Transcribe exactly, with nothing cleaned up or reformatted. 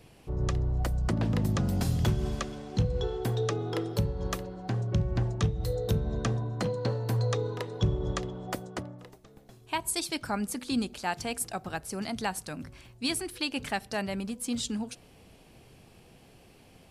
Herzlich willkommen zu Klinik Klartext Operation Entlastung. Wir sind Pflegekräfte an der Medizinischen Hochschule